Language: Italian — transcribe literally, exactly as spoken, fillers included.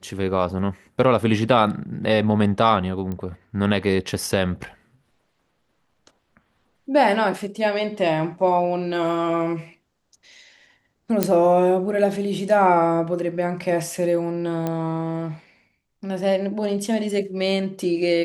ci fai caso, no? Però la felicità è momentanea comunque, non è che c'è sempre. Beh, no, effettivamente è un po' un... eh, non lo so, pure la felicità potrebbe anche essere un, eh, una serie- un buon insieme di segmenti